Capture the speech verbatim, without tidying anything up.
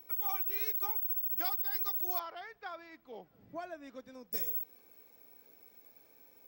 Por disco, yo tengo cuarenta discos. ¿Cuáles discos tiene usted?